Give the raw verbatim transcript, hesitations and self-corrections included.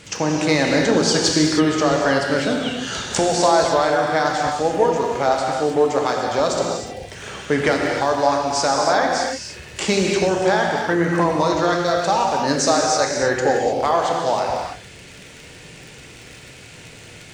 Twin cam engine with six-speed cruise drive transmission. Full-size rider and passenger floorboards, with passenger floorboards are height adjustable. We've got the hard locking saddlebags, king tour pack with premium chrome luggage rack up top, and inside a secondary twelve volt power supply.